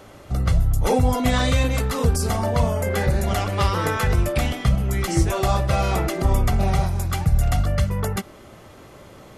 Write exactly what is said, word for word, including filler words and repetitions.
Ohun mi ayé ni kò tán wọ́n rẹ̀. Ìwọ lọ́ba wọn bá.